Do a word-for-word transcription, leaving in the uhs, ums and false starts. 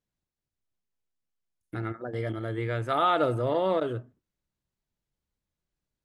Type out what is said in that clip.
No, no, no la digas, no la digas. ¡Ah, los dos!